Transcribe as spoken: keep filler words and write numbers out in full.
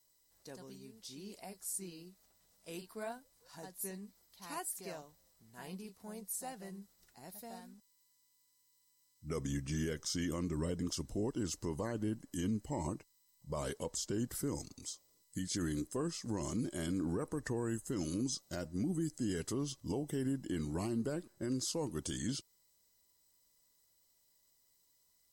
W G X Z, Acra, Hudson, Catskill, ninety point seven F M. W G X C underwriting support is provided in part by Upstate Films, featuring first-run and repertory films at movie theaters located in Rhinebeck and Saugerties.